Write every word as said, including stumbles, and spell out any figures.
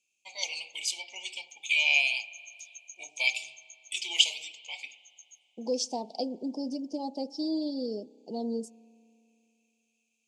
Agora, na Coelho, só vou aproveitar um pouquinho a, o parque. E tu gostava de ir pro parque? Gostava. Inclusive, tem até que na minha